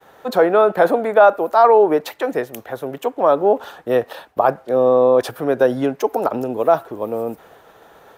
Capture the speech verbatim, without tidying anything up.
저희는 배송비가 또 따로 왜 책정되어 있습니다. 배송비 조금 하고 예, 맛, 어, 제품에 대한 이윤 조금 남는 거라 그거는